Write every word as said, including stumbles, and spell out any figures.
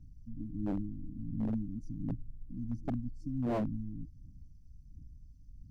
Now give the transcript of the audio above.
la distribuzione